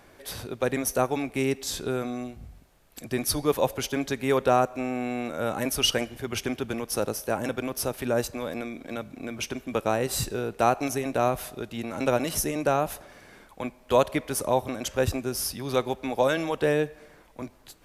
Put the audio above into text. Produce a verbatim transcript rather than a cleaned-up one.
bei dem es darum geht, den Zugriff auf bestimmte Geodaten einzuschränken für bestimmte Benutzer, dass der eine Benutzer vielleicht nur in einem, in einem bestimmten Bereich Daten sehen darf, die ein anderer nicht sehen darf. Und dort gibt es auch ein entsprechendes Usergruppen-Rollenmodell und